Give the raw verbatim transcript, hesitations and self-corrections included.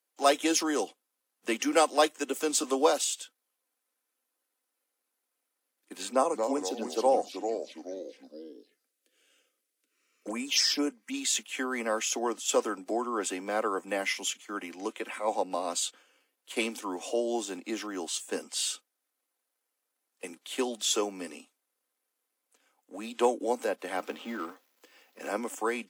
like Israel. They do not like the defense of the West. It is not a coincidence at all. We should be securing our southern border as a matter of national security. Look at how Hamas came through holes in Israel's fence and killed so many. We don't want that to happen here, and I'm afraid